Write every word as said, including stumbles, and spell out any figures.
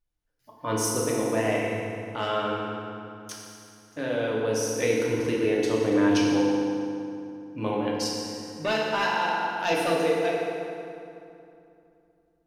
on slipping away, um, uh, was a completely and totally magical moment. But I I I felt it I